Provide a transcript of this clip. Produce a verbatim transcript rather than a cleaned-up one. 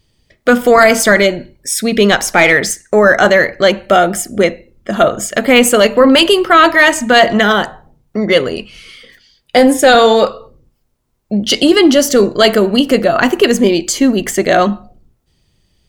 before I started sweeping up spiders or other like bugs with the hose. Okay, so like we're making progress, but not really. And so j- even just a, like a week ago, I think it was maybe two weeks ago,